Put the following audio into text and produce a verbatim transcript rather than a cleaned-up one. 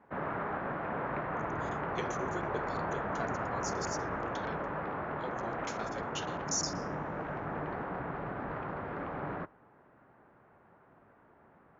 Improving the public transport system would help avoid traffic jams.